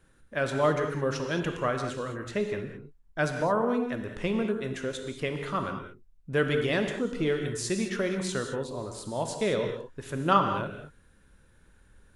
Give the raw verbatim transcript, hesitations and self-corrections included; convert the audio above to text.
As larger commercial enterprises were undertaken, as borrowing and the payment of interest became common, there began to appear in city trading circles on a small scale the phenomena